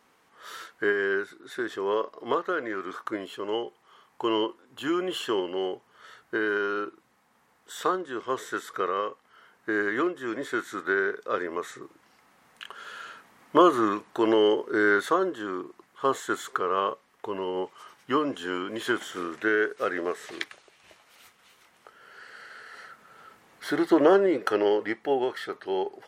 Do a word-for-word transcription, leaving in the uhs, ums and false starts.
えー、聖書はマタイによる福音書のこのじゅうに章の、えー、さんじゅうはち節から、えー、よんじゅうに節であります。まずこの、えー、さんじゅうはち節からこのよんじゅうに節であります。すると何人かの律法学者と